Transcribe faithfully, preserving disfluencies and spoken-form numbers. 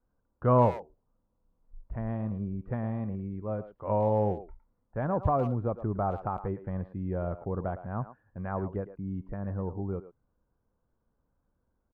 Go. Tanny, Tanny, let's go. Tannehill probably moves up to about a top eight fantasy uh, quarterback now. And now we get the Tannehill Julio